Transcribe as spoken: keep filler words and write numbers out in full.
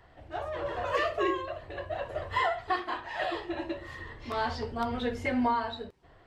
Машет, нам уже все машет.